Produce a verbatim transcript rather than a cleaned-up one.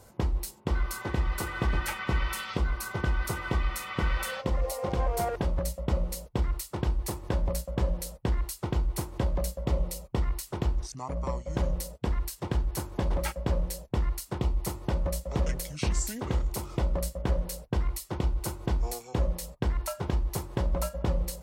It's not about you. I think you should see that.